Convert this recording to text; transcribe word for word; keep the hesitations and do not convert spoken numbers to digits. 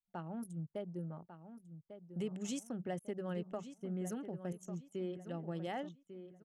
Apparence d'une tête de mort. Des bougies sont placées devant les portes des maisons pour faciliter leur voyage.